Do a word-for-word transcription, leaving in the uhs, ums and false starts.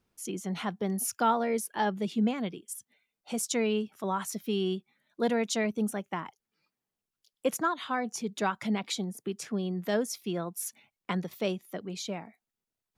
season have been scholars of the humanities, history, philosophy, literature, things like that. It's not hard to draw connections between those fields and the faith that we share.